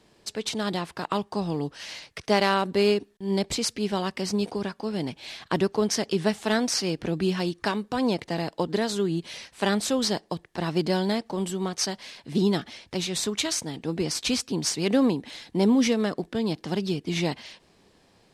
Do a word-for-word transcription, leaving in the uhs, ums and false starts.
bezpečná dávka alkoholu, která by nepřispívala ke vzniku rakoviny. A dokonce i ve Francii probíhají kampaně, které odrazují Francouze od pravidelné konzumace vína. Takže v současné době s čistým svědomím nemůžeme úplně tvrdit, že